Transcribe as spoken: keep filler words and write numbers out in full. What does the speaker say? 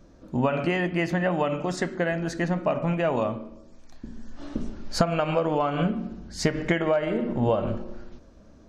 one के case में जब वन को शिफ्ट करेंगे तो इस केस में परफॉर्म क्या हुआ, सम number one shifted by one,